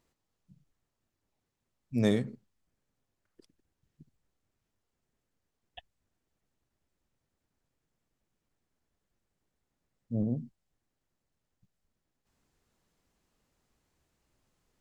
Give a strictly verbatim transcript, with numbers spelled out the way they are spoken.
Nee. Mhm.